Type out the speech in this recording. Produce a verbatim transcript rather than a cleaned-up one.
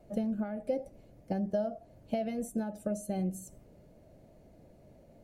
Ten Harket cantó Heaven's Not for Saints.